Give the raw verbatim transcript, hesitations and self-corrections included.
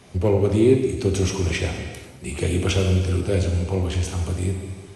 Un poble petit i tots els coneixem. I que hagi passat un tiroteix amb un poble així tan petit